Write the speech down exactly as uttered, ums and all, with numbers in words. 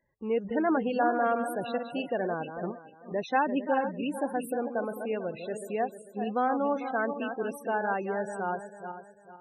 निर्धनमहिलानां सशक्तीकरणार्थं दशाधिकद्विसहस्रं तमस्य वर्षस्य लिवानो शान्ति पुरस्काराय सा